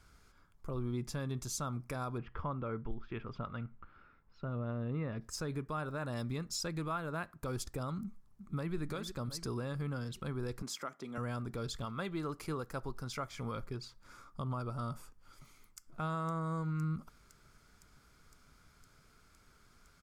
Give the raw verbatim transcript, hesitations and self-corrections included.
Probably be turned into some garbage condo bullshit or something. So, uh, yeah, say goodbye to that ambience. Say goodbye to that ghost gum. Maybe the ghost maybe, gum's maybe. still there. Who knows? Maybe they're constructing around the ghost gum. Maybe it'll kill a couple of construction workers on my behalf. Um...